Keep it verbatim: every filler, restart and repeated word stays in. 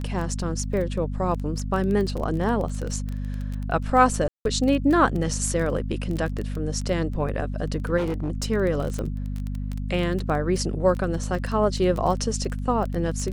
podcast on spiritual problems by mental analysis, a process which need not necessarily be conducted from the standpoint of a degraded materialism, and by recent work on the psychology of autistic thought and of